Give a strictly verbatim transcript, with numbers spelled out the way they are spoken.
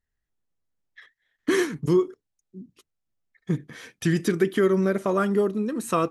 Bu Twitter'daki yorumları falan gördün değil mi? Sağ